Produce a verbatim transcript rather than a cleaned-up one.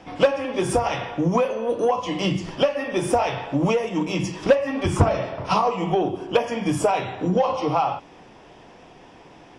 Let him decide where, what you eat. Let him decide where you eat. Let him decide how you go. Let him decide what you have.